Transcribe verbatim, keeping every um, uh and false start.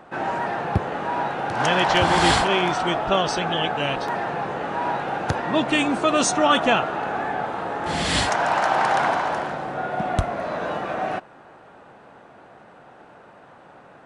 Manager will be pleased with passing like that. Looking for the striker.